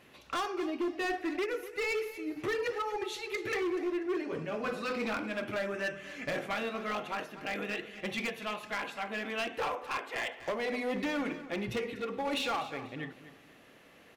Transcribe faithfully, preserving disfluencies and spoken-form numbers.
I'm gonna get that for little Stacy and bring it home and she can play with it. And really, when no one's looking, I'm gonna play with it. And if my little girl tries to play with it and she gets it all scratched, I'm gonna be like, don't touch it! Or maybe you're a dude and you take your little boy shopping and you're